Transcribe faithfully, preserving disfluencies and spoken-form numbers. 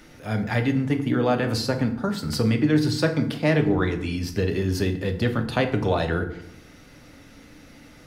Um, I didn't think that you're allowed to have a second person. So maybe there's a second category of these that is a, a different type of glider.